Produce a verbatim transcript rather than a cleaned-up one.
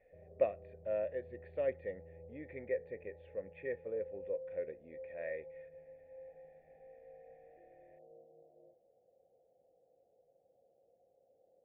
But uh, it's exciting. You can get tickets from cheerful earful dot co dot U K.